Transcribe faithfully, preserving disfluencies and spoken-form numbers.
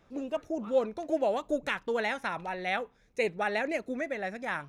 มึงก็พูดวนก็กูบอกว่ากูกักตัวแล้วสามวันแล้วเจ็ดวันแล้วเนี่ยกูไม่เป็นอะไรสักอย่าง